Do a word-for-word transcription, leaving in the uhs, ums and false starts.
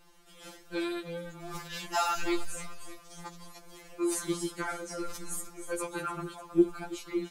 Musik, also das ist, als ob der Name nicht hoch kann stehen.